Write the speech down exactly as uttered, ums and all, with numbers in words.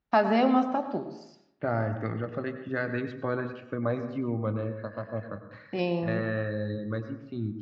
Fazer umas tatus. Tá, então já falei que já dei o spoiler de que foi mais de uma, né? Sim. É, mas enfim.